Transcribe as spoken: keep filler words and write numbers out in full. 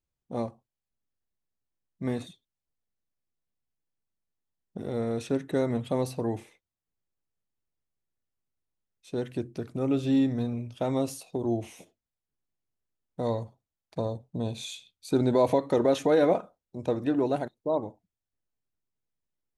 اه ماشي. آه شركة من خمس حروف. شركة تكنولوجي من خمس حروف. اه طب ماشي، سيبني بقى افكر بقى شوية بقى، انت بتجيب لي والله حاجات صعبة.